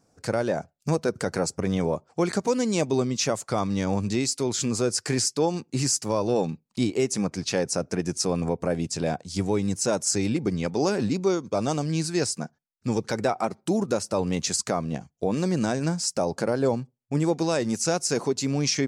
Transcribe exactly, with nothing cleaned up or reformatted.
короля. Вот это как раз про него. У Аль Капоне не было меча в камне, он действовал, что называется, крестом и стволом. И этим отличается от традиционного правителя. Его инициации либо не было, либо она нам неизвестна. Но вот когда Артур достал меч из камня, он номинально стал королем. У него была инициация, хоть ему еще